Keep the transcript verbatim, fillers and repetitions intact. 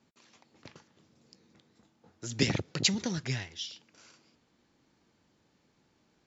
сбер почему ты лагаешь